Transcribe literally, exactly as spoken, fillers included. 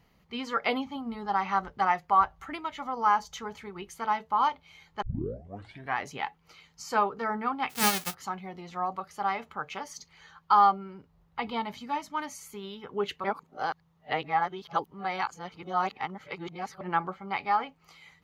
These are anything new that I have that I've bought pretty much over the last two or three weeks that I've bought that I haven't with you guys yet. So there are no NetGalley books on here. These are all books that I have purchased. Um, again, if you guys want to see which book uh, NetGalley helped me out, so if you'd like, and if you just put a number from NetGalley.